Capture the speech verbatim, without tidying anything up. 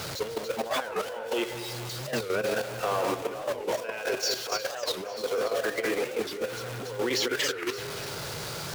So it's a minor only, and then um, along with that, it's five thousand dollars for aggregating things with more research.